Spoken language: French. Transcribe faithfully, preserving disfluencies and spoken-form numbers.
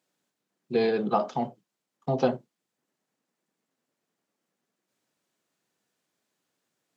Le, la trente, trente ans.